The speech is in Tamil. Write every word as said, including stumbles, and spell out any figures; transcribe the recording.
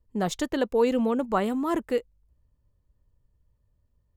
நஷ்டத்துல போயிருமோன்னு பயமா இருக்கு.